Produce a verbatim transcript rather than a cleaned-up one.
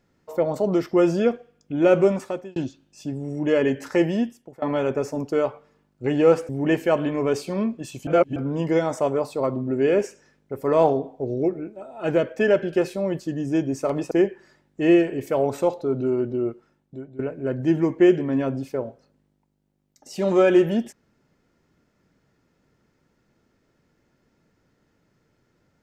faire en sorte de choisir la bonne stratégie. Si vous voulez aller très vite pour fermer un data center Riost, vous voulez faire de l'innovation, il suffit de migrer un serveur sur A W S, il va falloir adapter l'application, utiliser des services et, et faire en sorte de, de, de, de la, la développer de manière différente. Si on veut aller vite,